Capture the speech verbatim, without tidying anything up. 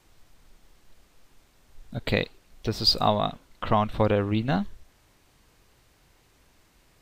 Okay, this is our crown for the arena.